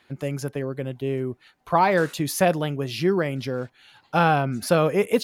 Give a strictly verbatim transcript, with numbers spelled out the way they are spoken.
and things that they were going to do prior to settling with Zyuranger. Um, so it, it's